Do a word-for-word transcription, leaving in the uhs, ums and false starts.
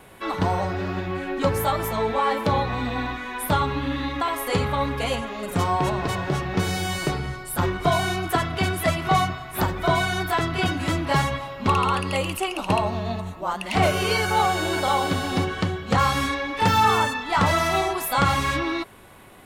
玉手掃歪風，深得四方景壯。神風震驚四方，神風震驚遠近，萬里青紅，雲起風動。